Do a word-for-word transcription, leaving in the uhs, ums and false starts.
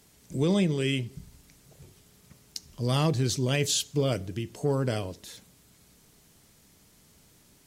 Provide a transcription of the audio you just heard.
willingly allowed his life's blood to be poured out